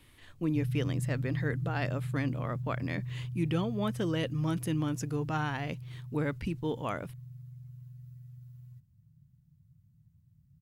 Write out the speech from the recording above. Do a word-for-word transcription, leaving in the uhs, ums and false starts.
when your feelings have been hurt by a friend or a partner. You don't want to let months and months go by where people are